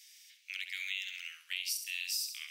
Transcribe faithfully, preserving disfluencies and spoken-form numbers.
I'm gonna go in, I'm gonna erase this.